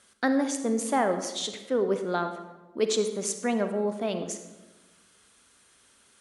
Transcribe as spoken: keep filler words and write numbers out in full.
unless themselves should fill with love, which is the spring of all things.